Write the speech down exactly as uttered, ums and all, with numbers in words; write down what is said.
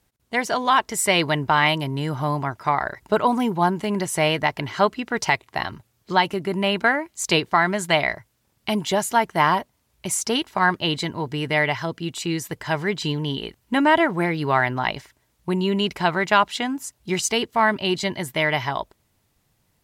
There's a lot to say when buying a new home or car, but only one thing to say that can help you protect them. Like a good neighbor, State Farm is there. And just like that, a State Farm agent will be there to help you choose the coverage you need, no matter where you are in life. When you need coverage options, your State Farm agent is there to help.